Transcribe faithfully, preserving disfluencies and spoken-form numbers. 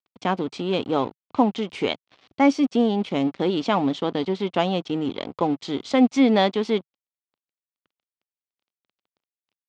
家族企业有控制权，但是经营权可以像我们说的，就是专业经理人共治，甚至呢就是